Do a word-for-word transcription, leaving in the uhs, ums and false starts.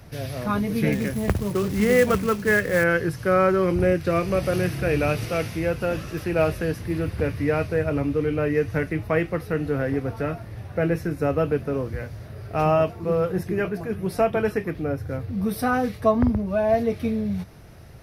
खाने पीने की। तो ये मतलब कि इसका जो हमने चार माह पहले इसका इलाज स्टार्ट किया था, इस इलाज से इसकी जो कैफियत है अल्हम्दुलिल्लाह ये पैंतीस परसेंट जो है ये बच्चा पहले से ज़्यादा बेहतर हो गया है। आप इसकी जब इसके गुस्सा पहले से कितना है इसका गुस्सा कम हुआ है, लेकिन